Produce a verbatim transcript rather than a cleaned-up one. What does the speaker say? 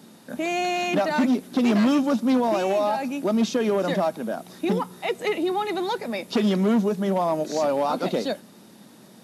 Hey, now, Doug. Can you, can hey, you move with me while hey, I walk? Dougie. Let me show you what sure. I'm talking about. He, won't, it's, it, he won't even look at me. Can you move with me while, I'm, while I walk? Okay, okay. Sure.